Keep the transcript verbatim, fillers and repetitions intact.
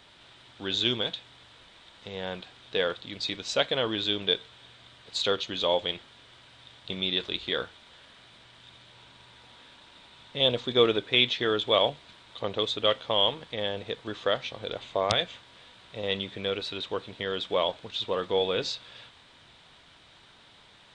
resume it, and there you can see the second I resumed it, it starts resolving immediately here. And if we go to the page here as well, contosa dot com, and hit refresh, I'll hit F five, and you can notice that it's working here as well, which is what our goal is.